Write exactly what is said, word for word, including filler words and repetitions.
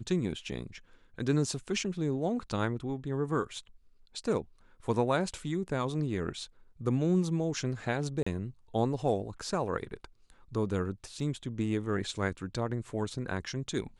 continuous change, and in a sufficiently long time it will be reversed. Still, for the last few thousand years, the Moon's motion has been, on the whole, accelerated, though there seems to be a very slight retarding force in action too.